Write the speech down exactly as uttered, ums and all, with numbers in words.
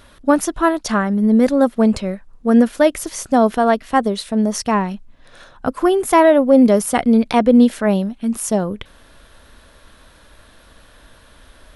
Once upon a time, in the middle of winter, when the flakes of snow fell like feathers from the sky, a queen sat at a window set in an ebony frame and sewed.